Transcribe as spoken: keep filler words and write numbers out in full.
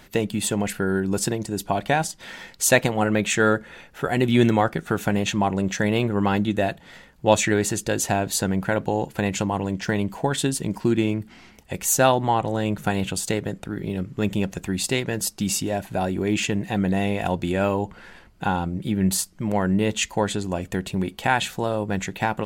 Thank you so much for listening to this podcast. Second, I want to make sure for any of you in the market for financial modeling training, to remind you that Wall Street Oasis does have some incredible financial modeling training courses, including Excel modeling, financial statement through, you know, linking up the three statements, D C F, valuation, M and A, L B O, um, even more niche courses like thirteen-week cash flow, venture capital